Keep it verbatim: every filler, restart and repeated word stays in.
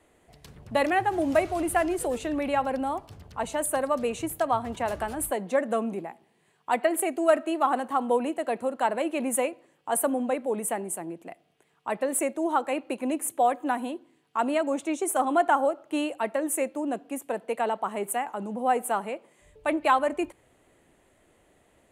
दरम्यान आता मुंबई पोलिसांनी सोशल मीडियावरनं अशा सर्व बेशिस्त वाहन चालकांना सज्जड दम दिलाय। अटल सेतूवरती वाहनं थांबवली तर कठोर कारवाई केली जाईल असं मुंबई पोलिसांनी सांगितलंय। अटल सेतू हा काही पिकनिक स्पॉट नाही। आम्ही या गोष्टीशी सहमत आहोत की अटल सेतू नक्कीच प्रत्येकाला पाहायचा आहे, अनुभवायचा आहे, पण त्यावरती